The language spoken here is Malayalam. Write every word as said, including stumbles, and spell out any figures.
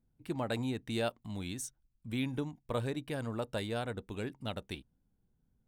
ക്ക് മടങ്ങിയെത്തിയ മുയിസ് വീണ്ടും പ്രഹരിക്കാനുള്ള തയ്യാറെടുപ്പുകൾ നടത്തി.